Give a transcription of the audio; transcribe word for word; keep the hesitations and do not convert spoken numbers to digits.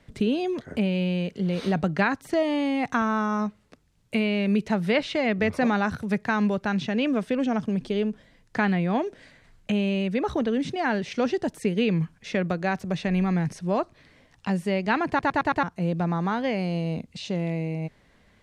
תיים לבג"ץ המתהווה שבעצם הלך וקם באותן שנים, ואפילו שאנחנו מכירים כאן היום. ואם אנחנו מדברים שנייה על שלושת הצירים של בג"ץ בשנים המעצבות, אז גם אתה במאמר